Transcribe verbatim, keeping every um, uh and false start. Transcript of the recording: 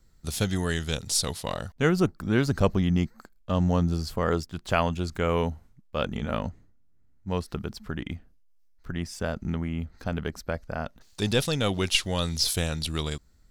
the February events so far? There's a there's a couple unique um ones as far as the challenges go, but you know, most of it's pretty pretty set, and we kind of expect that. They definitely know which ones fans really